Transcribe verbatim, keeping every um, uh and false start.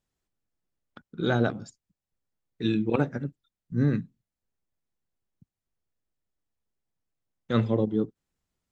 لا لا بس الولد عارف. امم. يا نهار ابيض.